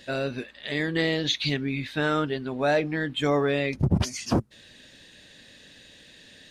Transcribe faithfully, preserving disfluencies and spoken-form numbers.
of Ernest can be found in the Wagner-Jauregg collection.